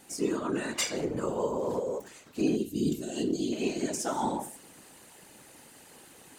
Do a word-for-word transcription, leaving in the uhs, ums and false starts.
sur le traîneau qui vit venir s'enfuir.